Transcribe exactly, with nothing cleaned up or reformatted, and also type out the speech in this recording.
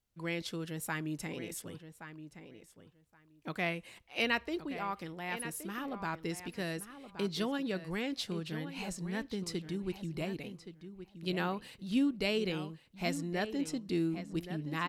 grandchildren simultaneously. Grandchildren simultaneously. Okay. And I think okay. we all can laugh and, and smile about this because about enjoying this your grandchildren has your nothing to do with you dating. You know, you dating you know, has you nothing dating to do with you not